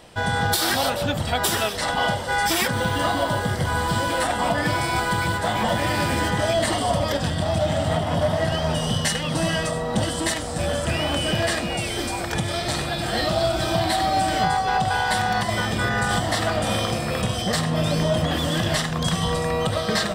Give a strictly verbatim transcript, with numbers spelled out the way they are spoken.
Das trifft Hack dann.